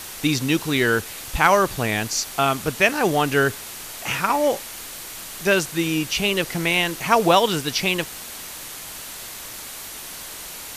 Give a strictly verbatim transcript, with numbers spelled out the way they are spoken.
these nuclear power plants. Um, but then I wonder, how does the chain of command, how well does the chain of